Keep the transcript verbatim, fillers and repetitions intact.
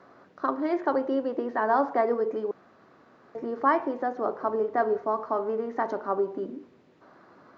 Complaints committee meetings are now scheduled weekly. Five cases were accumulated before convening such a committee.